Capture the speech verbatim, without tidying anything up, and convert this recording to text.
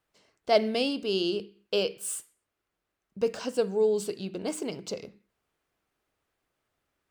then maybe it's because of rules that you've been listening to.